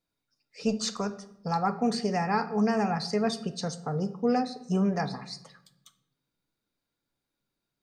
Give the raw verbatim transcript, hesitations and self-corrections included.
Hitchcock la va considerar una de les seves pitjors pel·lícules i un desastre.